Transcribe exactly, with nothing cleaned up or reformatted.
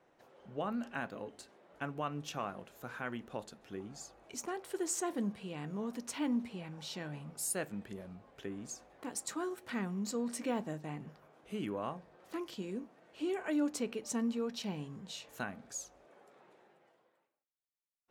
One adult and one child for Harry Potter, please. Is that for the seven p m or the ten p m showing? seven p m, please. That's twelve pounds altogether then. Here you are. Thank you. Here are your tickets and your change. Thanks.